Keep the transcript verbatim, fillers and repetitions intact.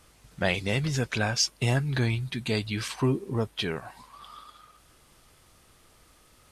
My name is Atlas and I'm going to guide you through Rupture.